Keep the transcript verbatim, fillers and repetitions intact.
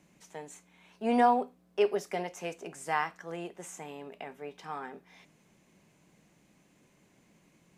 You know it was going to taste exactly the same every time.